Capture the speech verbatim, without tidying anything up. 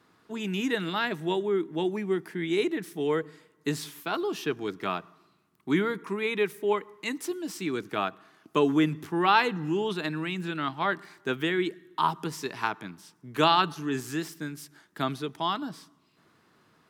we need in life, what we what we were created for, is fellowship with God. We were created for intimacy with God. But when pride rules and reigns in our heart, the very opposite happens. God's resistance comes upon us.